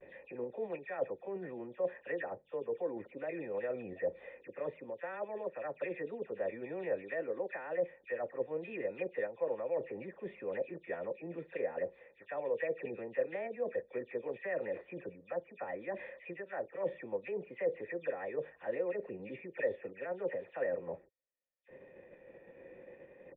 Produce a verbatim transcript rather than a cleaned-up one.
in un comunicato congiunto redatto dopo l'ultima riunione al Mise. Il prossimo tavolo sarà preceduto da riunioni a livello locale per approfondire e mettere ancora una volta in discussione il piano industriale. Il tavolo tecnico intermedio, per quel che concerne il sito di Battipaglia, si terrà il prossimo ventisette febbraio alle ore quindici presso il Grand Hotel Salerno.